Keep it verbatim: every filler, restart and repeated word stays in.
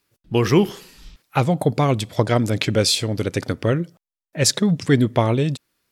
Bonjour. Avant qu'on parle du programme d'incubation de la Technopole, est-ce que vous pouvez nous parler